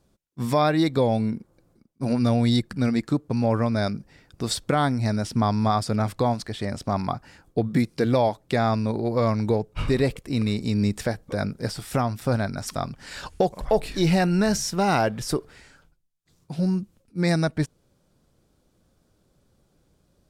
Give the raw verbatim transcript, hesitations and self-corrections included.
varje gång hon, när, hon gick, när de gick upp på morgonen, då sprang hennes mamma, alltså den afghanska tjejens mamma, och bytte lakan och örngott direkt in i, in i tvätten, alltså framför henne nästan. Och, och i hennes värld så hon menar precis